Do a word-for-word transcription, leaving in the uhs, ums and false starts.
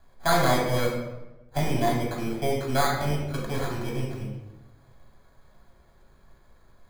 Zahnreise eingeleitet, kommunizieren, privat, and professional